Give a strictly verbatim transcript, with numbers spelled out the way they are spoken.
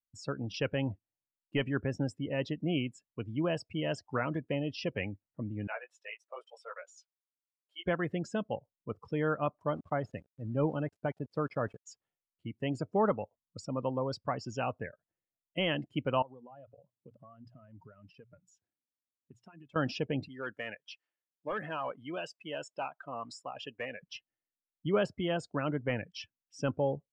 certain shipping. Give your business the edge it needs with U S P S Ground Advantage shipping from the United States Postal Service. Keep everything simple with clear upfront pricing and no unexpected surcharges. Keep things affordable with some of the lowest prices out there. And keep it all reliable with on-time ground shipments. It's time to turn shipping to your advantage. Learn how at U S P S dot com slash advantage. U S P S Ground Advantage. Simple,